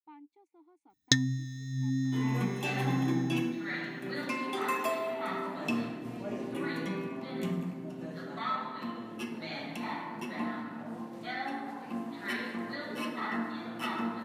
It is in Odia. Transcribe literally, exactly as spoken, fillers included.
ପାଞ୍ଚଶହ